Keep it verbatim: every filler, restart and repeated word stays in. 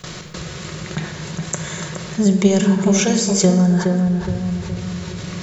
сбер уже сделано